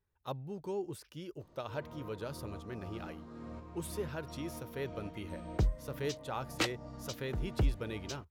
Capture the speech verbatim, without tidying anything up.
ابو کو اس کی اکتاہٹ کی وجہ سمجھ میں نہیں آئی۔ اس سے ہر چیز سفید بنتی ہے، سفید چاک سے سفید ہی چیز بنے گی نا؟